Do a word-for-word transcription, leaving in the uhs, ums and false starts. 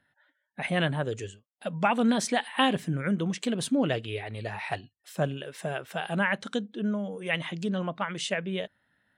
أحيانا هذا جزء. بعض الناس لا عارف إنه عنده مشكلة بس مو لاقي يعني لها حل. فال... ف... فأنا أعتقد إنه يعني حقين المطاعم الشعبية